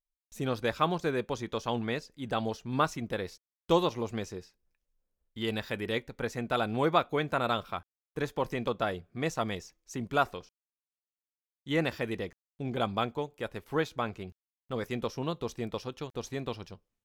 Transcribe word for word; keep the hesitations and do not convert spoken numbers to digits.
si nos dejamos de depósitos a un mes y damos más interés todos los meses. I N G Direct presenta la nueva cuenta naranja, tres por ciento T A I, mes a mes, sin plazos. I N G Direct, un gran banco que hace fresh banking. nueve cero uno, dos cero ocho, dos cero ocho.